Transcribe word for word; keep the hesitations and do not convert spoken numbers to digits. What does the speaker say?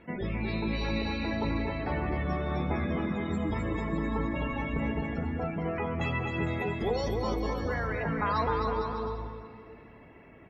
Wolf of the Prairie House.